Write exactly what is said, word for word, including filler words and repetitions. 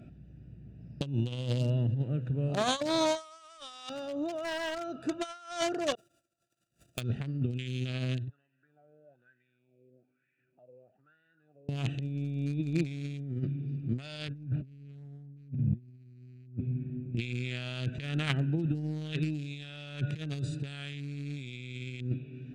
الله أكبر الله أكبر. الحمد لله رب العالمين الرحمن الرحيم مالك يوم الدين إياك نعبد وإياك نستعين